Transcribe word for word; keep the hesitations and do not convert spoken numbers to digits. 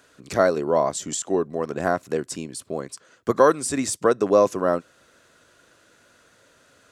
Kylie Ross, who scored more than half of their team's points. But Garden City spread the wealth around.